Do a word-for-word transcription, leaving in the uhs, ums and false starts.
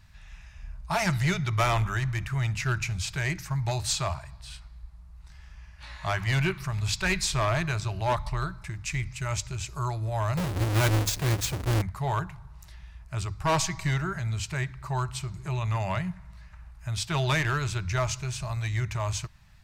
I have viewed the boundary between church and state from both sides. I viewed it from the state side as a law clerk to Chief Justice Earl Warren of the United States Supreme Court, as a prosecutor in the state courts of Illinois, and still later as a justice on the Utah Supreme Court.